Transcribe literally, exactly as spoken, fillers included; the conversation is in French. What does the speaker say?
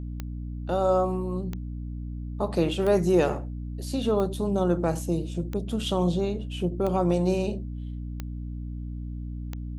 Euh, ok, je vais dire, si je retourne dans le passé, je peux tout changer, je peux ramener